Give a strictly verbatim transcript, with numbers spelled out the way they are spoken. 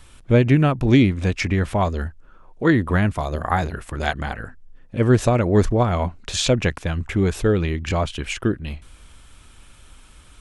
But I do not believe that your dear father, or your grandfather either for that matter, ever thought it worthwhile to subject them to a thoroughly exhaustive scrutiny.